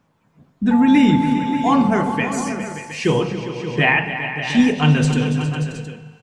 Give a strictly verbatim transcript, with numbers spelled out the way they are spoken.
The relief on her face showed that she understood.